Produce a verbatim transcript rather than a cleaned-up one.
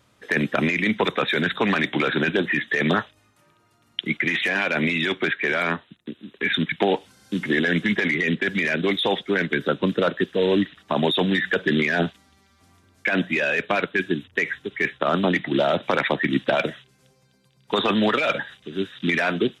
setenta mil importaciones con manipulaciones del sistema, y Cristian Jaramillo, pues que era, es un tipo increíblemente inteligente, mirando el software, empezó a encontrar que todo el famoso Muisca tenía cantidad de partes del texto que estaban manipuladas para facilitar cosas muy raras. Entonces, mirando,